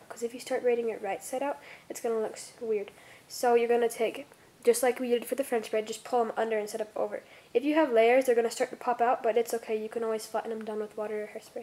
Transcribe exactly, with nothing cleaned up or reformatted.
because if you start braiding it right side out, it's going to look weird. So you're going to take, just like we did for the French braid, just pull them under instead of over. If you have layers, they're going to start to pop out, but it's okay. You can always flatten them down with water or hairspray.